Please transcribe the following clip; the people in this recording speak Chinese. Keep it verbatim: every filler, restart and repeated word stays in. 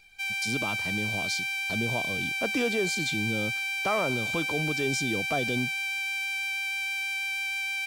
只是把它台面化是台面化而已。那第二件事情呢，当然了，会公布这件事有拜登